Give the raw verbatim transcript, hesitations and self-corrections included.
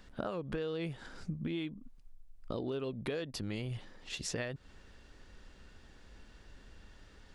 "Oh, Billy, be a little good to me," she said.